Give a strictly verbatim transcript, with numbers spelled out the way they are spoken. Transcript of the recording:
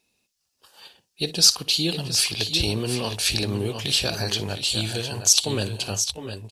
Wir diskutieren viele Themen und viele mögliche alternative Instrumente.